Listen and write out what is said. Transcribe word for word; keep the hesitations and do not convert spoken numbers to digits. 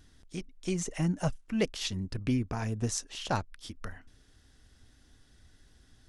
It is an affliction to be by this shopkeeper.